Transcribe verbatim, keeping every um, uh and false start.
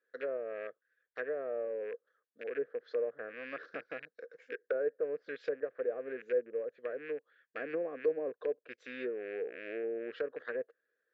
حاجة حاجة مقرفة بصراحة يعني أنا يعني أنت بُص بتشجّع فريق عامل إزاي دلوقتي، مع إنه مع إنهم عندهم ألقاب كتير و و وشاركوا في حاجات